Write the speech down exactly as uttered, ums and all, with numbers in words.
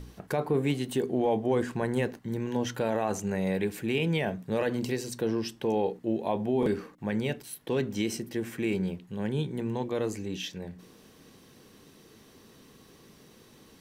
Как вы видите, у обоих монет немножко разные рифления, но ради интереса скажу, что у обоих монет сто десять рифлений, но они немного различны.